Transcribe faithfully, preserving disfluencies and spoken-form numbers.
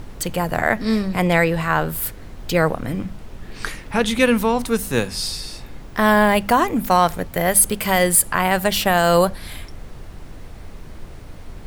together. Mm. And there you have Dear Woman. How'd you get involved with this? Uh, I got involved with this because I have a show